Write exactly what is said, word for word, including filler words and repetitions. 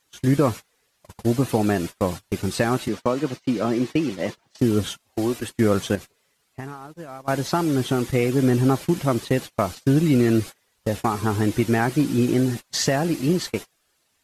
Schlüter og gruppeformand for Det Konservative Folkeparti og en del af partiets hovedbestyrelse. Han har aldrig arbejdet sammen med Søren Pape, men han har fulgt ham tæt fra sidelinjen. Derfra har han bidt mærke i en særlig egenskab.